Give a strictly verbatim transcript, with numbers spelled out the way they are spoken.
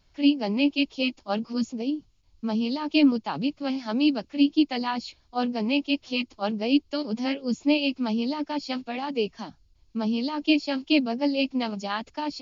बकरी गन्ने के खेत और घुस गई। महिला के मुताबिक वह हमी बकरी की तलाश और गन्ने के खेत और गई तो उधर उसने एक महिला का शव पड़ा देखा। महिला के शव के बगल एक नवजात का